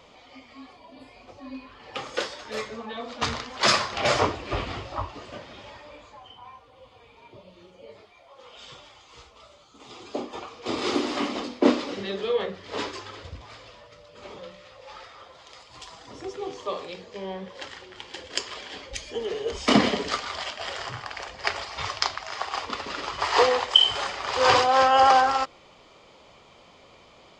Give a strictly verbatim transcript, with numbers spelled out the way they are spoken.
Entrou, mãe? Vocês não sonham com...